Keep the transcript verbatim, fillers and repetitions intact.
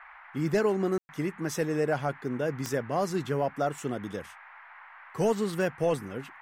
Lider olmanın kilit meseleleri hakkında bize bazı cevaplar sunabilir. Kouzes ve Posner,